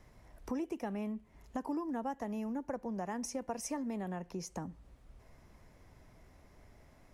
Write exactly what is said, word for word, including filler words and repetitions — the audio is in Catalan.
Políticament, la columna va tenir una preponderància parcialment anarquista.